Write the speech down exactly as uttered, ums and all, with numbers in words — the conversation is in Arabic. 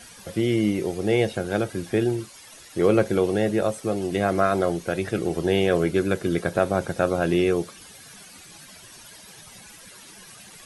في أغنية شغالة في الفيلم، يقول لك الأغنية دي أصلا ليها معنى وتاريخ الأغنية، ويجيب لك اللي كتبها كتبها ليه.